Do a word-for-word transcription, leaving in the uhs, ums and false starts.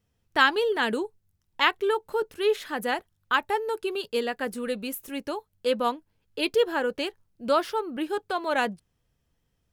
তামিলনাড়ু এক লক্ষ ত্রিশ হাজার আটান্ন কিমি এলাকা জুড়ে বিস্তৃত এবং এটি ভারতের দশম বৃহত্তম রাজ্য।